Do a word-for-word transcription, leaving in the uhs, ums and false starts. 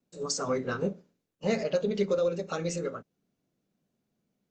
সমস্যা হয় গ্রামে। হ্যাঁ, এটা তুমি ঠিক কথা বলেছো, ফার্মেসির ব্যাপার।